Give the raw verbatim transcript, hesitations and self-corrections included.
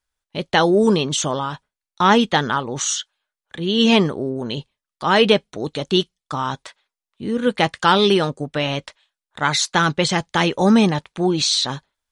että uuninsola, aitanalus, riihen uuni, kaidepuut ja tikkaat, jyrkät kallionkupeet, rastaanpesät tai omenat puissa,